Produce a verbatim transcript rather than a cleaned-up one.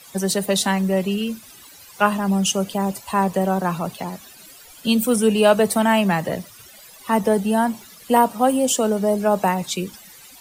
آموزش فشنگداری؟ قهرمان شوکت پرده را رها کرد. این فضولیا به تو نیامده. حدادیان لبهای شلوول را برچید.